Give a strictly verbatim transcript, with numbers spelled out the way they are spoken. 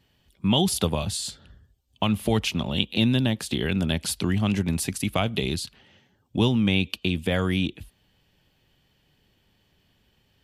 most of us, unfortunately, in the next year, in the next three hundred sixty-five days, will make a very